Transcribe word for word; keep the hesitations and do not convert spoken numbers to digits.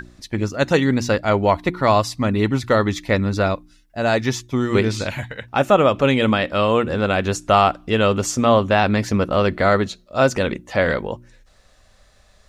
It's because I thought you were going to say, I walked across, my neighbor's garbage can was out, and I just threw Wait, it in there. I thought about putting it in my own, and then I just thought, you know, the smell of that mixing with other garbage, oh, that's going to be terrible.